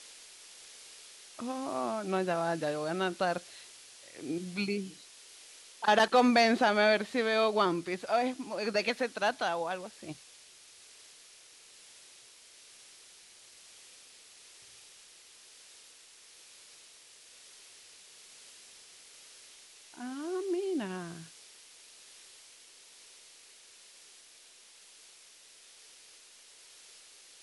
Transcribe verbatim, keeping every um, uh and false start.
Oh, no, ya va, ya yo voy a anotar. Eh, Bli- Ahora convénzame a ver si veo One Piece. Oh, es mu- ¿de qué se trata o algo así? Ah, mira.